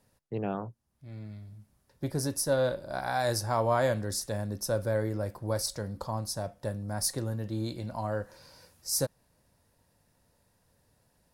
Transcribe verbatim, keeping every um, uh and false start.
you know? Mm. Because it's a, as how I understand, it's a very like Western concept, and masculinity in our